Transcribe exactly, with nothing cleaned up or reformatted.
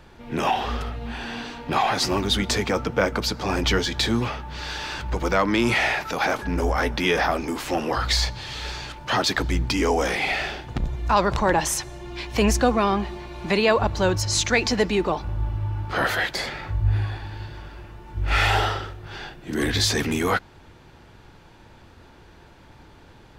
No. No, as long as we take out the backup supply in Jersey too. But without me, they'll have no idea how Nuform works. Project will be D O A. I'll record us. Things go wrong, video uploads straight to the Bugle. Perfect. You ready to save New York?